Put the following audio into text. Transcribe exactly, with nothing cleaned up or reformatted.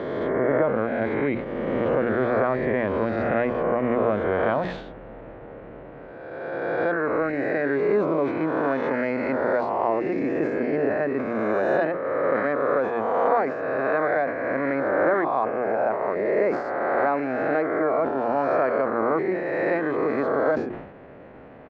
Governor last week. According to Alex Jones tonight from New Brunswick. Alex? Senator Bernie Sanders is the most influential name in progressive politics. He is an independent in the U S Senate, but ran for president twice as a Democrat and remains very popular with that party base. Rallying tonight here at Rutgers alongside Governor Murphy, Sanders put his progressive